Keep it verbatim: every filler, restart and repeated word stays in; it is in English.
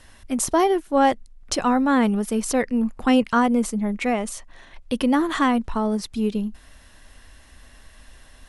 In spite of what, to our mind, was a certain quaint oddness in her dress, it could not hide Paula's beauty.